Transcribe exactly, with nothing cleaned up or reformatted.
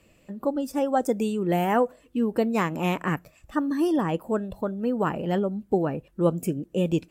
มันก็ไม่ใช่ว่าจะดีอยู่แล้วอยู่กันอย่างแออัดทำให้หลายคนทนไม่ไหวและล้มป่วยรวมถึงเอดิธ